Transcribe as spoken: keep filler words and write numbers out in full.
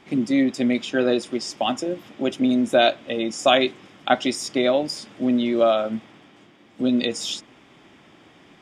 can do to make sure that it's responsive, which means that a site actually scales when you uh, when it's